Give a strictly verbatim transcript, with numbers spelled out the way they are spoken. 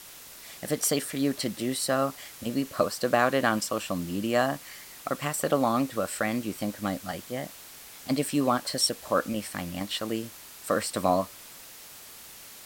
If it's safe for you to do so, maybe post about it on social media, or pass it along to a friend you think might like it. And if you want to support me financially, first of all,